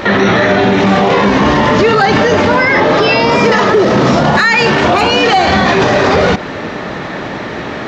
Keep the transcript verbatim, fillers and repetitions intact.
Do you like this part? Yeah. I hate it.